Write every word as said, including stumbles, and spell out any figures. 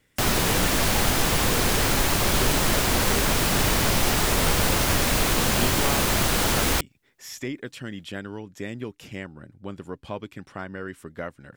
State Attorney General Daniel Cameron won the Republican primary for governor